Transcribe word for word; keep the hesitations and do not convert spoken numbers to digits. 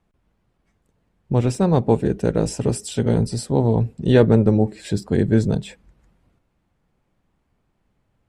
"Może sama powie teraz rozstrzygające słowo i ja będę mógł wszystko jej wyznać."